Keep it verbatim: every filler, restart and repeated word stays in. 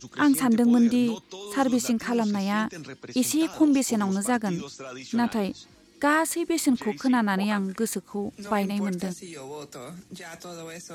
आं सानदोंमोन दि सार्भिसिं खालामनाया एसे खम बेसेनावनो जागोन, नाथाय गासै बेसेनखौ खोनानानै आं गोसोखौ बायनाय मोनदों।